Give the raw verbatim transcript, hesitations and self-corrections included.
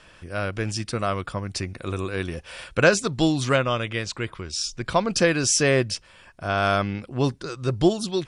Uh, Benzito and I were commenting a little earlier. But as the Bulls ran on against Griquas, the commentators said, um, "Well, the Bulls will